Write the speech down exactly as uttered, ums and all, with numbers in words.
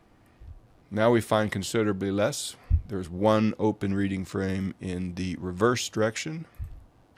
Now we find considerably less. There's one open reading frame in the reverse direction.